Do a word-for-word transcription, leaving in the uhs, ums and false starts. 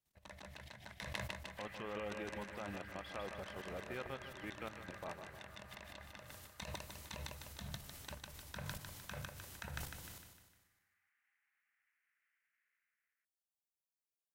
Ocho de las diez montañas más altas sobre la Tierra se ubican en Nepal.